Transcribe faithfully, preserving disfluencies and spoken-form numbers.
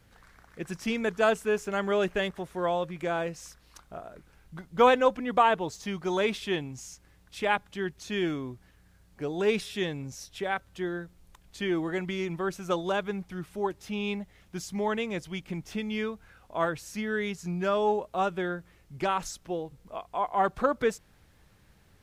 It's a team that does this, and I'm really thankful for all of you guys. Uh, g- go ahead and open your Bibles to Galatians chapter two. Galatians chapter two. We're going to be in verses eleven through fourteen this morning as we continue our series, No Other Gospel. Our, our purpose